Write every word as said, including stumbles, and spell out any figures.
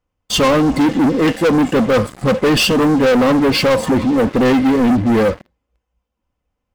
Zahlen geht in etwa mit der Verbesserung der landwirtschaftlichen Erträge einher.